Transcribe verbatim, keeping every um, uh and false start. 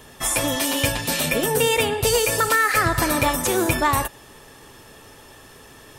Rindik-rindik memaha pada jubat.